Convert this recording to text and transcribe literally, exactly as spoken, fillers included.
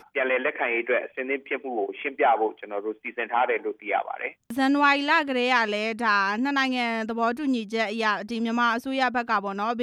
ပြန်လည်လက်ခံရေးအတွက်အစဉ်သင့်ဖြစ်မှုကိုရှင်းပြဖို့ကျွန်တော်တို့စီစဉ်ထားတယ်လို့သိရပါတယ်ဇန်နဝါရီလကတည်းကလည်းဒါနှစ်နိုင်ငံသဘောတူညီချက်အရဒီမြန်မာအစိုးရဘက်ကပေါ့နော်